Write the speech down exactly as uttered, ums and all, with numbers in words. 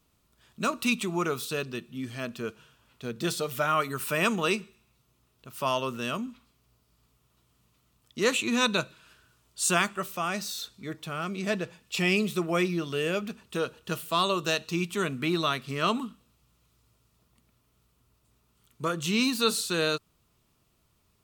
No teacher would have said that you had to, to disavow your family to follow them. Yes, you had to sacrifice your time. You had to change the way you lived to, to follow that teacher and be like him. But Jesus says,